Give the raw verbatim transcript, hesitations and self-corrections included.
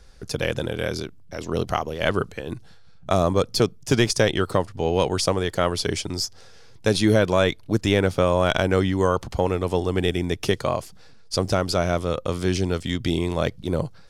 today than it has it has really probably ever been. Um, but to to the extent you're comfortable, what were some of the conversations that you had like with the N F L? I, I know you are a proponent of eliminating the kickoff. Sometimes I have a, a vision of you being like, you know,